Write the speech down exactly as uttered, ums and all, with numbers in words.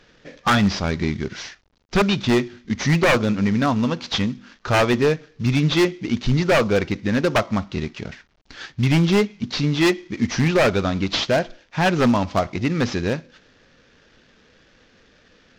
aynı saygıyı görür. Tabii ki üçüncü dalganın önemini anlamak için kahvede birinci ve ikinci dalga hareketlerine de bakmak gerekiyor. Birinci, ikinci ve üçüncü dalgadan geçişler her zaman fark edilmese de